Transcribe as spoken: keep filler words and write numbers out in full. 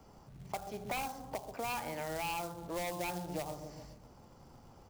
Pachitas, Tokla, and Rogan Josh.